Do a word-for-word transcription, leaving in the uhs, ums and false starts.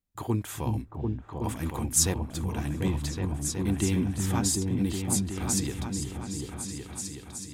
Grundform. Auf ein Konzept oder ein Bild, in dem fast nichts passiert.